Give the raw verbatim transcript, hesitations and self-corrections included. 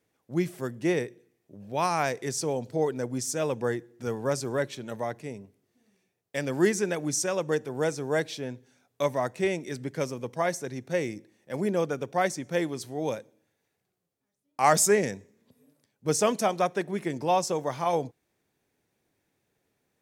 we forget why it's so important that we celebrate the resurrection of our King. And the reason that we celebrate the resurrection of our King is because of the price that he paid. And we know that the price he paid was for what? Our sin. But sometimes I think we can gloss over how